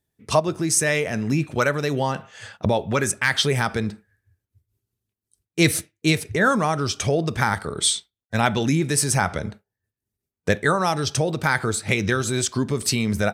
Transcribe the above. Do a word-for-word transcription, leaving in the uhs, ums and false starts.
publicly say and leak whatever they want about what has actually happened. If, if Aaron Rodgers told the Packers, and I believe this has happened, that Aaron Rodgers told the Packers, hey, there's this group of teams that